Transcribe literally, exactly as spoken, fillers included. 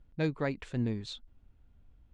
No great for news.